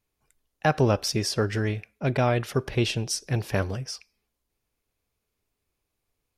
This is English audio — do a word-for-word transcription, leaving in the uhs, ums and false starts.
Epilepsy Surgery: A Guide for Patients and Families.